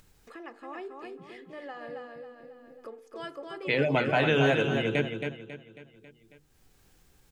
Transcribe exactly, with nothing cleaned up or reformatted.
khá là khó nên là, là cũng tôi cũng có đi kiểu là mình phải đưa ra được những cái, những cái